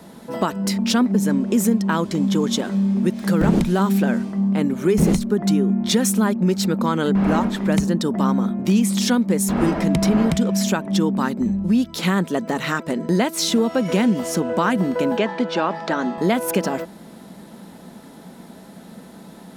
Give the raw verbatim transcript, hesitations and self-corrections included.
But Trumpism isn't out in Georgia, with corrupt Loeffler and racist Perdue. Just like Mitch McConnell blocked President Obama, these Trumpists will continue to obstruct Joe Biden. We can't let that happen. Let's show up again so Biden can get the job done. Let's get our